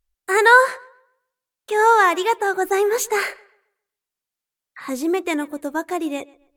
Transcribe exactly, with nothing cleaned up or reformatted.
あの、今日はありがとうございました。初めてのことばかりで